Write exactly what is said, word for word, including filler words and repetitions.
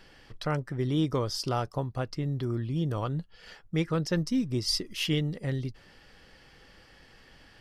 trankviligos la kompatindulinon, mi konsentigis ŝin enliti.